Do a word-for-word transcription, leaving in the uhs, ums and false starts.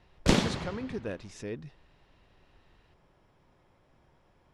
"Just coming to that," he said.